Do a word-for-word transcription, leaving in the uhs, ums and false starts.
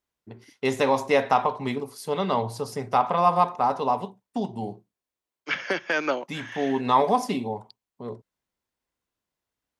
Esse negócio de etapa comigo não funciona, não. Se eu sentar pra lavar prato, eu lavo tudo. Não. Tipo, não consigo.